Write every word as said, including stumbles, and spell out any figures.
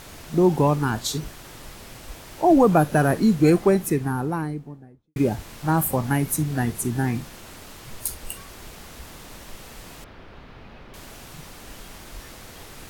n'oge ọ na-achị. O webatara igwe ekwentị n'ala anyị bụ Naịjirịa n'afọ nineteen ninety-nine.